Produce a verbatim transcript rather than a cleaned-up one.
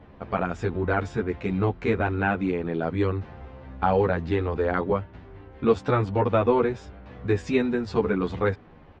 para asegurarse de que no queda nadie en el avión, ahora lleno de agua, los transbordadores descienden sobre los restos